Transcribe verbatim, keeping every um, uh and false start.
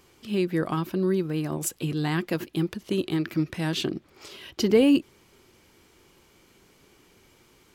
Behavior often reveals a lack of empathy and compassion. Today,